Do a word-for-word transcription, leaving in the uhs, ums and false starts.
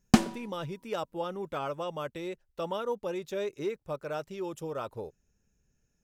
પૂરતી માહિતી આપવાનું ટાળવા માટે તમારો પરિચય એક ફકરાથી ઓછો રાખો.